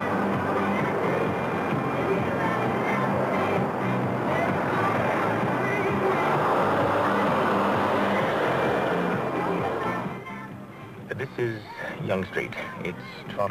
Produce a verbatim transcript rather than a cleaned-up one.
This is Yonge Street. It's